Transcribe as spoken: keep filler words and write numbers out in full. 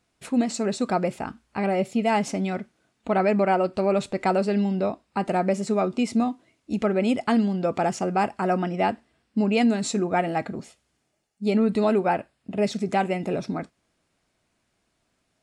perfumes sobre su cabeza, agradecida al Señor por haber borrado todos los pecados del mundo a través de su bautismo y por venir al mundo para salvar a la humanidad, muriendo en su lugar en la cruz. Y en último lugar, resucitar de entre los muertos.